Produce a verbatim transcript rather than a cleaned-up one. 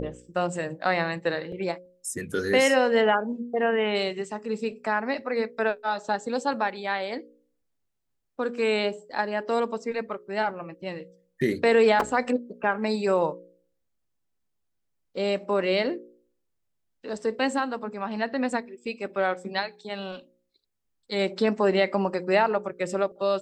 Entonces, obviamente lo elegiría. Sí, entonces... Pero de darme, pero de, de sacrificarme, porque, pero, o sea, sí lo salvaría a él, porque haría todo lo posible por cuidarlo, ¿me entiendes? Sí. Pero ya sacrificarme yo eh, por él, lo estoy pensando, porque imagínate me sacrifique, pero al final, ¿quién, eh, ¿quién podría como que cuidarlo? Porque solo puedo